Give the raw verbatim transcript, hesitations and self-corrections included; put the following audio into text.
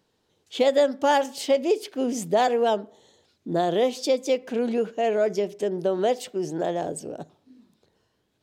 Siedem par trzewiczków zdarłam. Nareszcie cię, królu Herodzie, w tym domeczku znalazła.